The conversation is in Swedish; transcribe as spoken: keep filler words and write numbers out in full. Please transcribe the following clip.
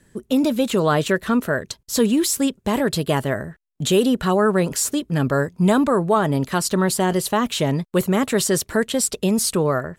Individualize your comfort so you sleep better together. J D Power ranks Sleep Number number one in customer satisfaction with mattresses purchased in-store.